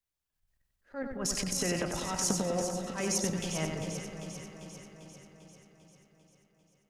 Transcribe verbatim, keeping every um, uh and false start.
Kurt was considered a possible Heisman candidate.